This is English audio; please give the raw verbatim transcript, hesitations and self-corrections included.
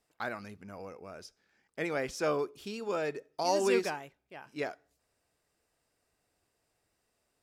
I don't even know what it was. Anyway, so he would always... He's a zoo guy, yeah. Yeah.